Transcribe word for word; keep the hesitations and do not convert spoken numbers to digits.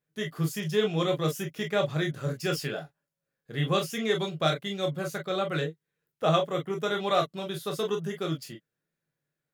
ଅତି ଖୁସି ଯେ ମୋର ପ୍ରଶିକ୍ଷିକା ଭାରି ଧୈର୍ଯ୍ୟଶୀଳା। ରିଭର୍ସିଂ ଏବଂ ପାର୍କିଂ ଅଭ୍ୟାସ କଲାବେଳେ ତାହା ପ୍ରକୃତରେ ମୋର ଆତ୍ମବିଶ୍ୱାସ ବୃଦ୍ଧି କରୁଛି।